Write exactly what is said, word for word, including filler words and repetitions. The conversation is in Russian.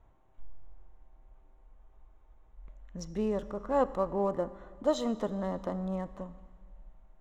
сбер какая погода даже интернета нету